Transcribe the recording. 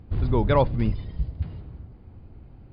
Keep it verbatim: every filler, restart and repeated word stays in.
Let's go. Get off of me.